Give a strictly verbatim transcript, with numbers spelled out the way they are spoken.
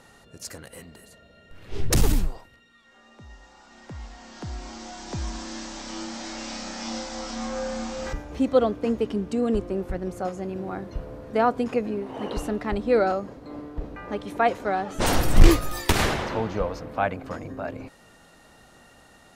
it's gonna end it. People don't think they can do anything for themselves anymore. They all think of you like you're some kind of hero, like you fight for us. I told you I wasn't fighting for anybody.